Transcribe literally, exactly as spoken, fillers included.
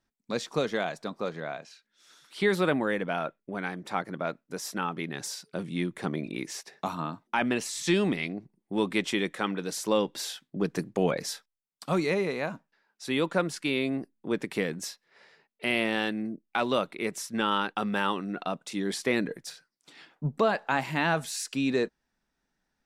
Let's close your eyes. Don't close your eyes. Here's what I'm worried about when I'm talking about the snobbiness of you coming east. Uh-huh. I'm assuming we'll get you to come to the slopes with the boys. Oh, yeah, yeah, yeah. So you'll come skiing with the kids. And uh, look, it's not a mountain up to your standards. But I have skied it